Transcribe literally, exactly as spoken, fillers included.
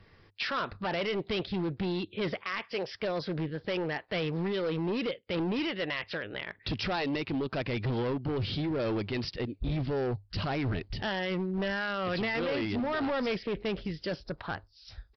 Trump, but I didn't think he would be, his acting skills would be the thing that they really needed. They needed an actor in there. To try and make him look like a global hero against an evil tyrant. I know. It's, now, really it's more nuts. and more makes me think he's just a putz.